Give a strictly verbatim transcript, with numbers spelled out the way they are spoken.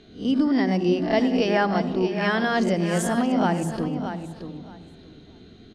ಇದು ನನಗೆ ಕಲಿಕೆಯ ಮತ್ತು ಜ್ಞಾನಾರ್ಜನೆಯ ಸಮಯವಾಗಿತ್ತು.